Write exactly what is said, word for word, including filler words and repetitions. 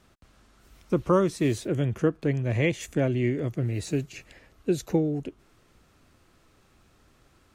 The process of encrypting the hash value of a message is called